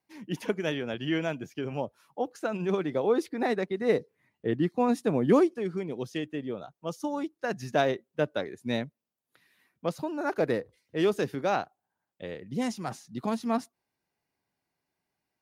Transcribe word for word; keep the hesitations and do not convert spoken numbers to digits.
痛くなるような理由なんですけども、奥さんの料理が美味しくないだけで、え離婚しても良いというふうに教えているような、まあ、そういった時代だったわけですね。まあ、そんな中でヨセフが、えー、離縁します、離婚します